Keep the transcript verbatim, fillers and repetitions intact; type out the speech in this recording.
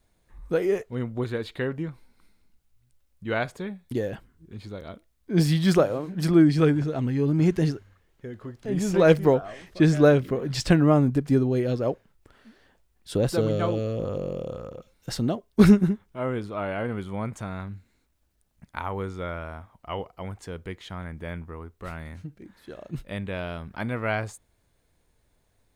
Like, it, I mean, was that she curved you? You asked her? Yeah. And she's like, I, she just like, just literally, she's like this. I'm like, yo, let me hit that. She's like, hit a quick three just left, bro. Just left, bro. Just turned around and dipped the other way. I was like, oh. So that's a, no. that's a no. I was, all right, I remember was one time, I was, uh, I, I went to Big Sean in Denver with Brian. Big Sean. And um, I never asked